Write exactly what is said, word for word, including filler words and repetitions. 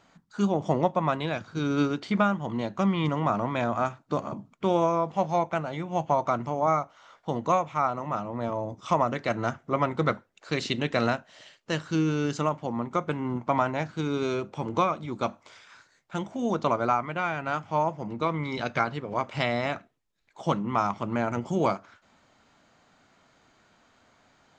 คือของผมก็ประมาณนี้แหละคือที่บ้านผมเนี่ยก็มีน้องหมาน้องแมวอะตัวตัวพอๆกันอายุพอๆกันเพราะว่าผมก็พาน้องหมาน้องแมวเข้ามาด้วยกันนะแล้วมันก็แบบเคยชินด้วยกันแล้วแต่คือสำหรับผมมันก็เป็นประมาณนี้คือผมก็อยู่กับทั้งคู่ตลอดเวลาไม่ได้นะเพราะผมก็มีอาการที่แบบว่าแพ้ขนหมาขนแมวทั้งคู่อะ